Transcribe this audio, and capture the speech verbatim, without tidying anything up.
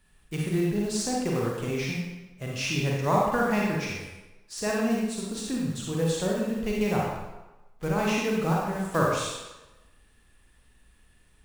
If it had been a secular occasion, and she had dropped her handkerchief, seven-eighths of the students would have started to pick it up, but I should have gotten her first.